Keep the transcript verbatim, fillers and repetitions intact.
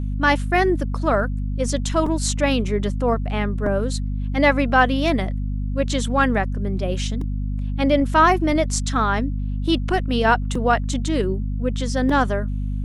My friend the clerk is a total stranger to Thorpe Ambrose and everybody in it, which is one recommendation, and in five minutes' time he'd put me up to what to do, which is another.